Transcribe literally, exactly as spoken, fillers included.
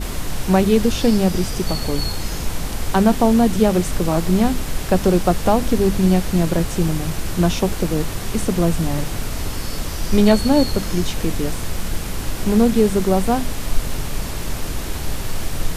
Моей душе не обрести покой. Она полна дьявольского огня, который подталкивает меня к необратимому, нашептывает и соблазняет. Меня знают под кличкой Бес. Многие за глаза